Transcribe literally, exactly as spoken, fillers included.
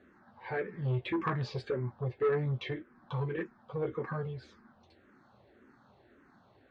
had a two-party system with varying two dominant political parties.